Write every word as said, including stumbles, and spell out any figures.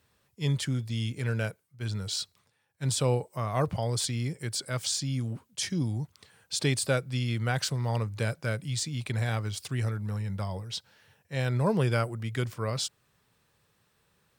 into the internet business. And so uh, our policy, it's F C two, states that the maximum amount of debt that E C E can have is three hundred million dollars. And normally that would be good for us.